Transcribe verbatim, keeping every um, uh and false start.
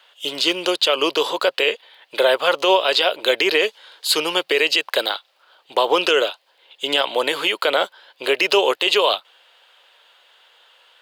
ᱤᱧᱡᱤᱱ ᱫᱚ ᱪᱟᱹᱞᱩ ᱫᱚᱦᱚ ᱠᱟᱛᱮ ᱰᱨᱟᱭᱵᱷᱟᱨ ᱫᱚ ᱟᱡᱟᱜ ᱜᱟᱹᱰᱤ ᱨᱮ ᱥᱩᱱᱩᱢᱮ ᱯᱮᱨᱮᱡᱮᱫ ᱠᱟᱱᱟ᱾ ᱵᱟᱵᱚᱱ ᱫᱟᱹᱲᱟ, ᱤᱧᱟᱹᱜ ᱢᱚᱱᱮ ᱦᱩᱭᱩᱜ ᱠᱟᱱᱟ ᱜᱟᱹᱰᱤ ᱫᱚ ᱚᱴᱮᱡᱚᱜᱼᱟ᱾